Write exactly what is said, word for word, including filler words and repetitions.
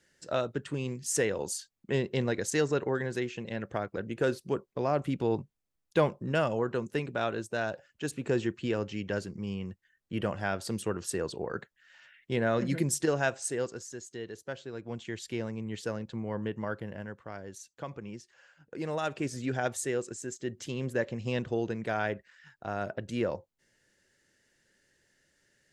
uh, between sales in, in like a sales-led organization and a product-led, because what a lot of people don't know or don't think about is that just because you're P L G doesn't mean you don't have some sort of sales org. You know, mm-hmm. you can still have sales assisted, especially like once you're scaling and you're selling to more mid-market and enterprise companies. In a lot of cases, you have sales assisted teams that can handhold and guide uh, a deal.